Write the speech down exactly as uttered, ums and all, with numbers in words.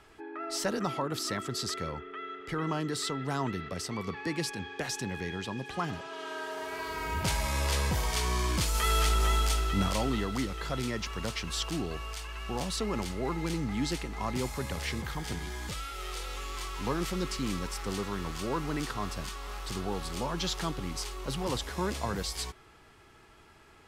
Set in the heart of San Francisco, Piramind is surrounded by some of the biggest and best innovators on the planet. Not only are we a cutting-edge production school, we're also an award-winning music and audio production company. Learn from the team that's delivering award-winning content to the world's largest companies, as well as current artists